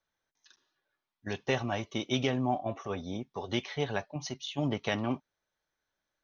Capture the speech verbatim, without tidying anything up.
Le terme a été également employé pour décrire la conception des canons.